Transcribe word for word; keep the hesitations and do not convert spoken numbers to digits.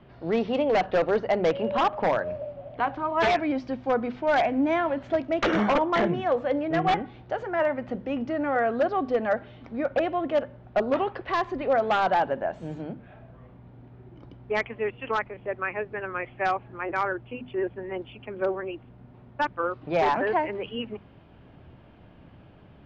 Reheating leftovers and making popcorn. That's all I ever used it for before, and now it's like making all my meals. And you know mm-hmm. what? It doesn't matter if it's a big dinner or a little dinner, you're able to get a little capacity or a lot out of this. Mm-hmm. Yeah, because there's just, like I said, my husband and myself, and my daughter teaches, and then she comes over and eats supper yeah. with okay. us in the evening.